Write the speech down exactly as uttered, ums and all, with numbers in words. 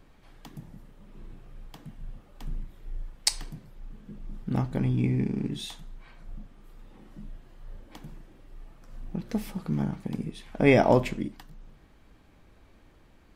I'm not gonna use... What the fuck am I not gonna use? Oh yeah, Ultra Beat.